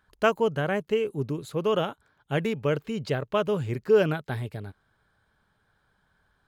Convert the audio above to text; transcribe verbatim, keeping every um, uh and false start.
ᱛᱟᱠᱚ ᱫᱟᱨᱟᱭᱛᱮ ᱩᱫᱩᱜ ᱥᱚᱫᱚᱨᱟᱜ ᱟᱹᱰᱤ ᱵᱟᱹᱲᱛᱤ ᱡᱟᱨᱯᱟ ᱫᱚ ᱦᱤᱨᱠᱟᱹ ᱟᱱᱟᱜ ᱛᱟᱦᱮᱸ ᱠᱟᱱᱟ ᱾